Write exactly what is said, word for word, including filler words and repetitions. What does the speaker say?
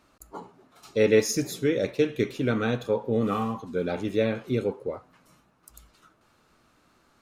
Elle est située à quelques kilomètres au nord de la rivière Iroquois.